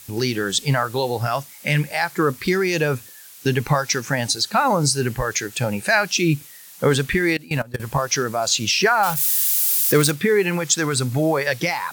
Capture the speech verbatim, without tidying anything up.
leaders in our global health. And after a period of the departure of Francis Collins, the departure of Tony Fauci, there was a period, you know, the departure of Ashish Jha, there was a period in which there was a void, a gap